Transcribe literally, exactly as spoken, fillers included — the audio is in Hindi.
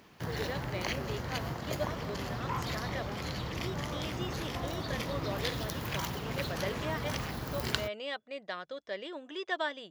जब मैंने देखा कि वह गुमनाम स्टार्टअप इतनी तेजी से एक अरबों डॉलर वाली कंपनी में बदल गया है, तो मैंने अपने दांतों तले उंगली दबा ली।